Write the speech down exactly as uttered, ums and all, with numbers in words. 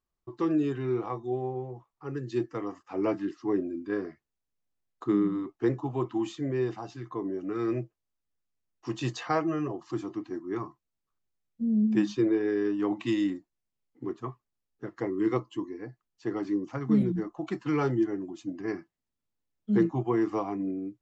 어떤 일을 하고 하는지에 따라서 달라질 수가 있는데 그 밴쿠버 도심에 사실 거면은 굳이 차는 없으셔도 되고요. 음, 대신에 여기 뭐죠? 약간 외곽 쪽에 제가 지금 살고 있는 네, 데가 코키틀람이라는 곳인데 네, 밴쿠버에서 한